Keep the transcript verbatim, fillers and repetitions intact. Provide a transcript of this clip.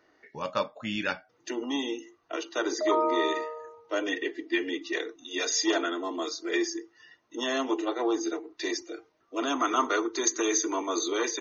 wakakwira. To me, ashitarizike pane epidemic yasiyana namamazuva ese. Inyaya yangu twakawedzera kutesta. Wana manamba ekutesta ese mamazuva ese